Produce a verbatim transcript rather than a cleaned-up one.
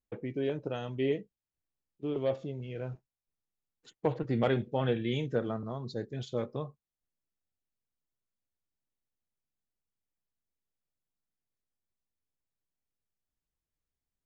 capito di entrambi dove va a finire. Spostati magari un po' nell'Interland, no? Non ci hai pensato?